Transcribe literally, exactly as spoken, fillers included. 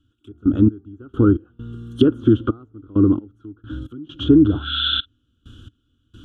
gibt's am Ende dieser Folge. Jetzt viel Spaß mit Raul im Aufzug, wünscht Schindler.